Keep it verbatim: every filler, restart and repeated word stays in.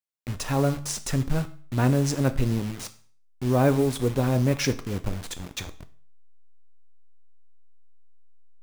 In talents, temper, manners, and opinions, rivals were diametrically opposed to each other.